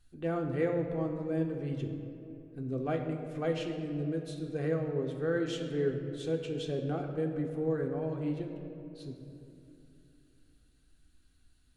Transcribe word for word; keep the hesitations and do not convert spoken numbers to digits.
down hail upon the land of Egypt. And the lightning flashing in the midst of the hail was very severe, such as had not been before in all Egypt,